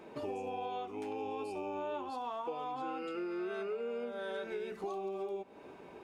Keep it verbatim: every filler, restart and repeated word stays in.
Chorus Angelico.